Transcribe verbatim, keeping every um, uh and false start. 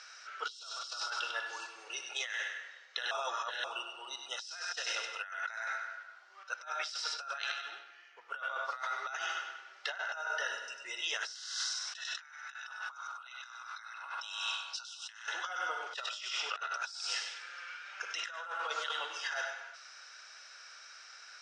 bersama-sama dengan murid-muridnya, dan murid-muridnya saja yang berangkat. Tetapi sementara itu beberapa perahu lain datang dari Tiberias dekat ke tempat mereka makan roti sesudah Tuhan mengucap syukur atasnya. Ketika orang banyak melihat